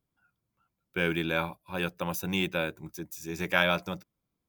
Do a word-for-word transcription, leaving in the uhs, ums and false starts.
pöydille ja hajottamassa niitä, että, mutta se, sekään ei välttämättä